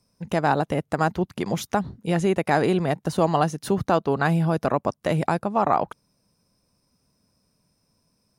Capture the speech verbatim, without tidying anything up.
keväällä teettämää tutkimusta, ja siitä käy ilmi, että suomalaiset suhtautuu näihin hoitorobotteihin aika varauksella.